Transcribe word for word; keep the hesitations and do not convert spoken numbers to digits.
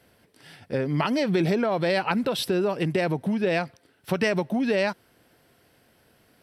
Mange vil hellere være andre steder, end der, hvor Gud er. For der, hvor Gud er,